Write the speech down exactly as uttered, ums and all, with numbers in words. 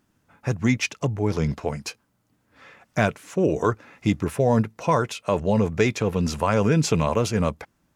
had reached a boiling point. At four, he performed part of one of Beethoven's violin sonatas in a